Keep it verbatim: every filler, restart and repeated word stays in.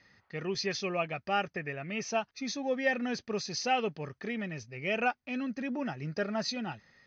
Que Rusia solo haga parte de la mesa si su gobierno es procesado por crímenes de guerra en un tribunal internacional.